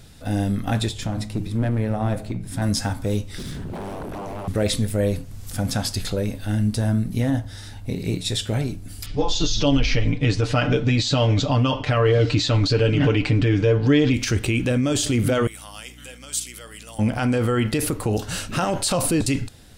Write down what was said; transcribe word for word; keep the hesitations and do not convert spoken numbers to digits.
Um, I just tried to keep his memory alive, keep the fans happy, embrace me very fantastically, and um, yeah, it, it's just great. What's astonishing is the fact that these songs are not karaoke songs that anybody no. can do. They're really tricky, they're mostly very high, they're mostly very long, and they're very difficult. How tough is it